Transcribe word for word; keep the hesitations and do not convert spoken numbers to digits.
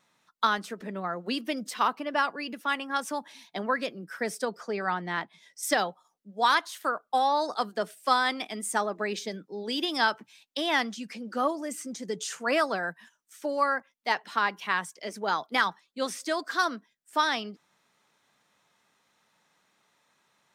entrepreneur. We've been talking about redefining hustle, and we're getting crystal clear on that. So watch for all of the fun and celebration leading up, and you can go listen to the trailer for that podcast as well. Now, you'll still come find